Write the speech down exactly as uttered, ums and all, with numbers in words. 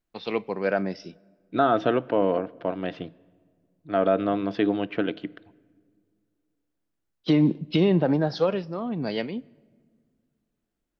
o solo por ver a Messi. No, solo por, por Messi. La verdad no, no sigo mucho el equipo. ¿Quién- Tienen también a Suárez, ¿no? En Miami.